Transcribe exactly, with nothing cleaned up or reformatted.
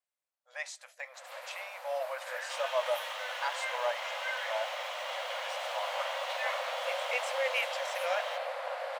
list of things to achieve, or was there some other aspiration? Uh, it's, it's really interesting. I,